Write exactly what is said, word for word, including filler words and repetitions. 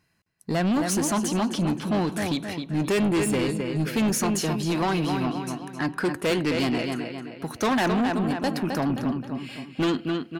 L'amour, ce sentiment qui nous prend aux tripes, nous donne des ailes, nous fait nous sentir vivants et vivantes, un cocktail de bien-être. Pourtant, l'amour n'est pas tout le temps bon. Non, non, non.